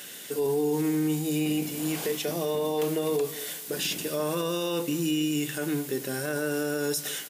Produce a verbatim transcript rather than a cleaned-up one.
امیدی به جان و مشک آبی هم به دست،